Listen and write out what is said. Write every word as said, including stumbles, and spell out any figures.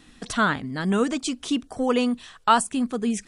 time. I know that you keep calling, asking for these